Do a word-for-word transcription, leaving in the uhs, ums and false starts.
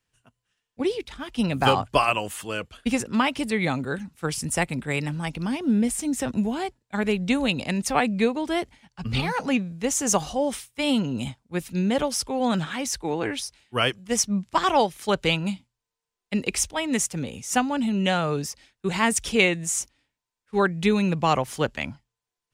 What are you talking about? The bottle flip. Because my kids are younger, first and second grade, and I'm like, am I missing something? What are they doing? And so I Googled it. Apparently, mm-hmm. this is a whole thing with middle school and high schoolers. Right. This bottle flipping. And explain this to me. Someone who knows, who has kids who are doing the bottle flipping.